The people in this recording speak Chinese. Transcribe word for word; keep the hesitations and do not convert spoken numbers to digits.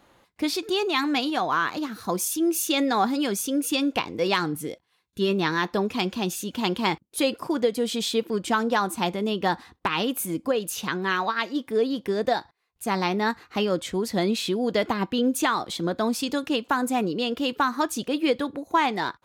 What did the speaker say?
可是爹娘没有啊，哎呀，好新鲜哦，很有新鲜感的样子。爹娘啊，东看看西看看，最酷的就是师傅装药材的那个百子柜墙啊，哇，一格一格的。再来呢，还有储存食物的大冰窖，什么东西都可以放在里面，可以放好几个月都不坏呢。